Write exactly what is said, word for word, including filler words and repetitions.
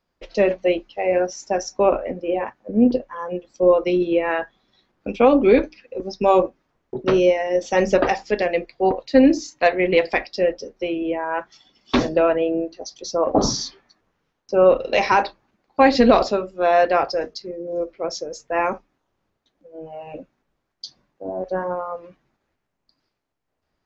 the chaos test score in the end, and for the uh, control group, it was more the uh, sense of effort and importance that really affected the, uh, the learning test results. So they had quite a lot of uh, data to process there. Uh, but um,